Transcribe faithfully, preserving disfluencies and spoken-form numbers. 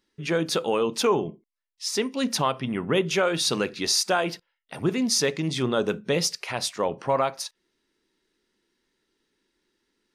Joe to Oil tool. Simply type in your rego, select your state, and within seconds you'll know the best Castrol products